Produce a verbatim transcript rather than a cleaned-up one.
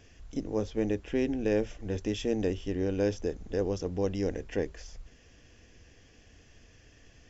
IT was when the train left the station that he realised that there was A body on the tracks